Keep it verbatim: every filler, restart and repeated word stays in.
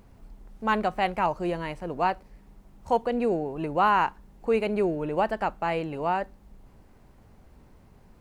มันกับแฟนเก่าคือยังไงสรุปว่าคบกันอยู่หรือว่าคุยกันอยู่หรือว่าจะกลับไปหรือว่า